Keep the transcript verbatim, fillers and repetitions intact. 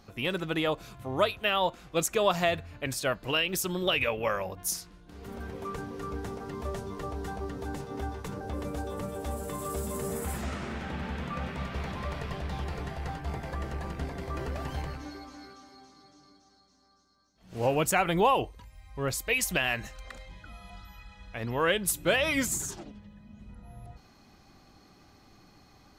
at the end of the video. For right now, let's go ahead and start playing some LEGO Worlds. Whoa, what's happening? Whoa, we're a spaceman. And we're in space.